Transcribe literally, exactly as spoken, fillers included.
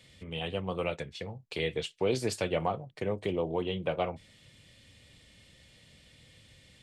me ha llamado la atención que después de esta llamada creo que lo voy a indagar un